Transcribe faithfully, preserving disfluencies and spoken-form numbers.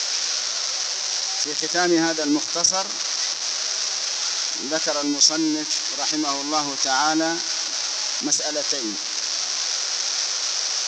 في ختام هذا المختصر ذكر المصنف رحمه الله تعالى مسألتين.